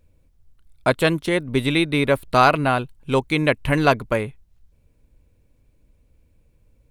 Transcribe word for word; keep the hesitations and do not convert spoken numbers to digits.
ਅਚਨਚੇਤ ਬਿਜਲੀ ਦੀ ਰਫ਼ਤਾਰ ਨਾਲ ਲੋਕੀ ਨੱਠਣ ਲੱਗ ਪਏ.